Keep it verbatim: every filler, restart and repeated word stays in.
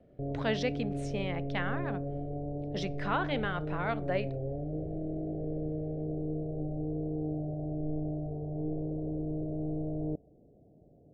projet qui me tient à cœur, j'ai carrément peur d'être